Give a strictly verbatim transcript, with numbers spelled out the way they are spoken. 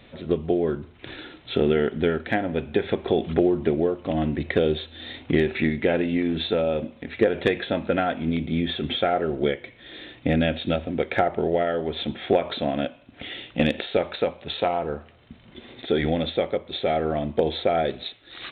to the board. So they're they're kind of a difficult board to work on, because if you got to use uh, if you got to take something out, you need to use some solder wick, and that's nothing but copper wire with some flux on it, and it sucks up the solder. So you want to suck up the solder on both sides.